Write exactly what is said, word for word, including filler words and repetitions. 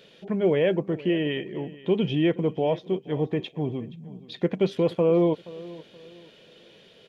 pro meu ego, porque eu, todo dia, quando eu posto, eu vou ter, tipo, cinquenta pessoas falando